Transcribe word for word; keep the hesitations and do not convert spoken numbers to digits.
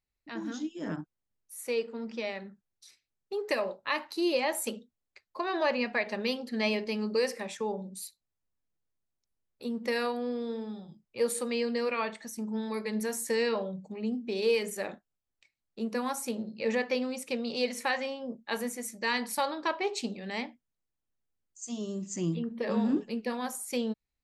por Aham. dia. Sei como que é. Então, aqui é assim. Como eu moro em apartamento, né? Eu tenho dois cachorros. Então, eu sou meio neurótica, assim, com organização, com limpeza. Então, assim, eu já tenho um esqueminha. E eles fazem as necessidades só num tapetinho, né? Sim, sim. Então, Uhum. então assim.